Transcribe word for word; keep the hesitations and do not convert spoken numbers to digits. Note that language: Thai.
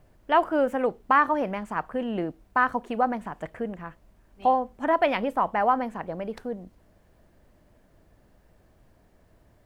แล้วคือสรุปป้าเขาเห็นแมงสาบขึ้นหรือป้าเขาคิดว่าแมงสาบจะขึ้นคะเพราะเพราะถ้าเป็นอย่างที่สองแปลว่าแมงสาบยังไม่ได้ขึ้น